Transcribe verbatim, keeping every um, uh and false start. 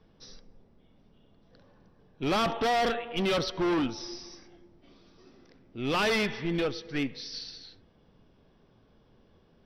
Laughter in your schools, life in your streets.